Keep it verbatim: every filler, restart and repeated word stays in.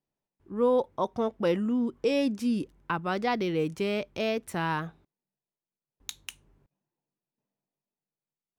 ro ọ̀kan pẹ̀lú èjì àbájáde rẹ̀ jẹ́ ẹẹ́ta.